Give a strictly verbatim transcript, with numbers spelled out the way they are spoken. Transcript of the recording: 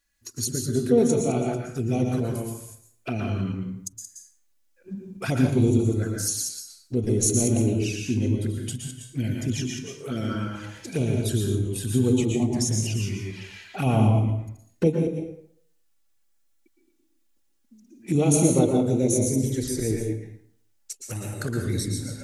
speculate about the lack of um, having political rights, whether it's language, being able to, to, to uh, teach, uh, uh, to, to do what you want, essentially. Um, but you asked me about adolescence, let me just say uh, a couple of reasons.